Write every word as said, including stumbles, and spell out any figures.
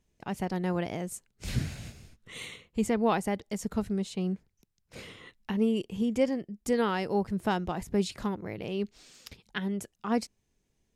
I said, I know what it is. He said, what? I said, it's a coffee machine. And he, he didn't deny or confirm, but I suppose you can't really. And I